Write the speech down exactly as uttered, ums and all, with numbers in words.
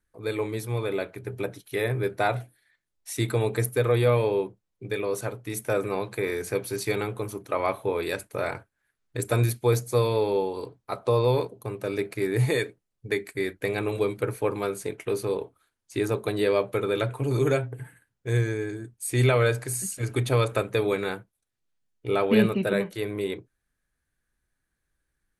de lo mismo de la que te platiqué, de Tar. Sí, como que este rollo de los artistas, ¿no? Que se obsesionan con su trabajo y hasta están dispuestos a todo con tal de que, de, de que tengan un buen performance, incluso si eso conlleva perder la cordura. Eh, sí, la verdad es que se escucha bastante buena. La voy a Sí, sí, anotar sí. aquí en mi,